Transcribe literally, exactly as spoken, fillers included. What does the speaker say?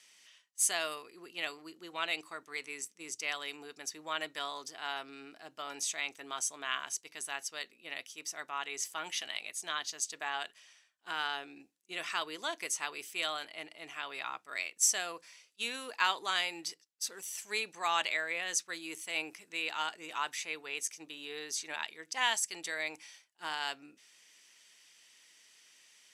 So, you know, we, we want to incorporate these these daily movements. We want to build um, a bone strength and muscle mass because that's what, you know, keeps our bodies functioning. It's not just about, um, you know, how we look, it's how we feel and, and, and how we operate. So you outlined sort of three broad areas where you think the uh, the Obshe weights can be used, you know, at your desk and during um